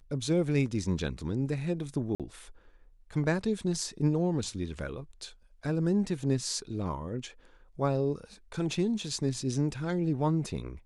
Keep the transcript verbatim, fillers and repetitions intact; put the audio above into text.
Observe, ladies and gentlemen, the head of the wolf. Combativeness enormously developed, alimentiveness large, while conscientiousness is entirely wanting.